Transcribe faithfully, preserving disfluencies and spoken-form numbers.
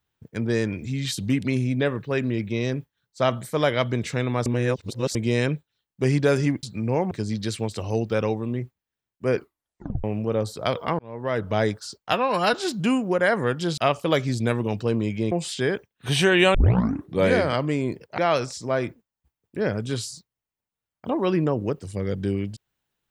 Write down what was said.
And then he used to beat me. He never played me again. So I feel like I've been training myself again. But he does, he was normal because he just wants to hold that over me. But um, what else? I, I don't know, ride bikes. I don't know. I just do whatever. Just I feel like he's never going to play me again. Oh, shit. Because you're young. Like, yeah, I mean, it's like, yeah, just, I don't really know what the fuck I do.